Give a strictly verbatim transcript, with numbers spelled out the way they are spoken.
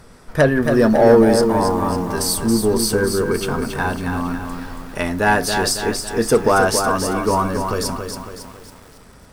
Competitively, I'm always on the Swooble server, which I'm an admin on, and that's just, it's, it's a blast on there. You go on there and play some